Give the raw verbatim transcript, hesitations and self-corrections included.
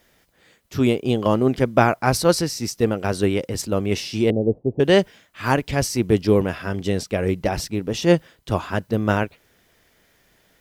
توی این قانون که بر اساس سیستم قضایی اسلامی شیعه نوشته شده، هر کسی به جرم همجنسگرایی دستگیر بشه تا حد مرگ